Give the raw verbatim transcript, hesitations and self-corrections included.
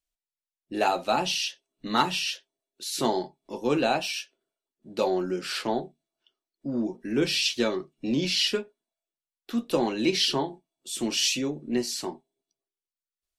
La vache mâche sans relâche dans le champ où le chien niche tout en léchant son chiot naissant.